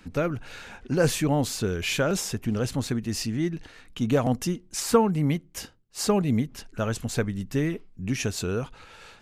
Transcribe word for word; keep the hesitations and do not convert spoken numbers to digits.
L'assurance chasse, c'est une responsabilité civile qui garantit sans limite, sans limite la responsabilité du chasseur.